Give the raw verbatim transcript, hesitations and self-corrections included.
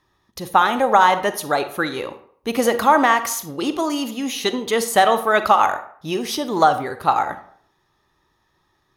to find a ride that's right for you. Because at CarMax, we believe you shouldn't just settle for a car. You should love your car.